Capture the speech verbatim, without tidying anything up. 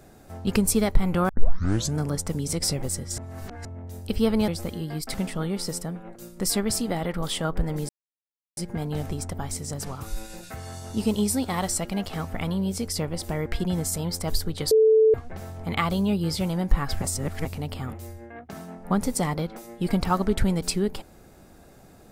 You can see that Pandora is in the list of music services. If you have any others that you use to control your system, the service you've added will show up in the music menu of these devices as well. You can easily add a second account for any music service by repeating the same steps we just and adding your username and password to the second account. Once it's added, you can toggle between the two accounts